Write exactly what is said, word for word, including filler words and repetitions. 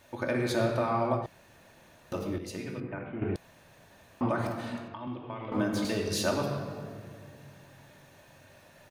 nog ergens uit te halen, dat jullie zeggen dat ja, geef aandacht aan de parlementsleden zelf.